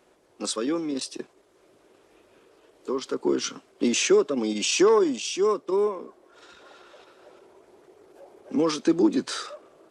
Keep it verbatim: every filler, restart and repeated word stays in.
на своем месте. Тоже такой же. И еще там, и еще, и еще, то... Может, и будет